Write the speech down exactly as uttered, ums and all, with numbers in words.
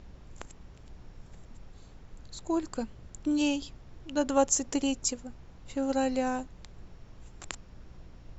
сколько дней до двадцать третьего февраля